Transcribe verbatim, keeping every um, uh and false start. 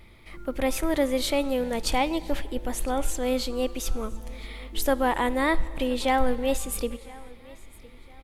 Попросил разрешения у начальников и послал своей жене письмо, чтобы она приезжала вместе с ребятами.